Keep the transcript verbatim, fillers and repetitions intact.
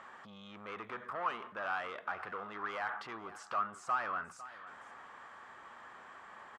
He made a good point that I, I could only react to with stunned silence.